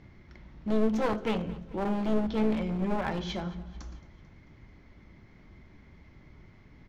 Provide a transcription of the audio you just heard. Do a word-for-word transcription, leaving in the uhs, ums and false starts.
Lim Tze Peng, Wong Lin Ken and Noor Aishah.